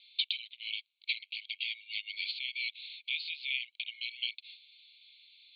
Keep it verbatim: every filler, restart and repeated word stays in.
to talk about it. I, I forgive women when they say that. This is a, an amendment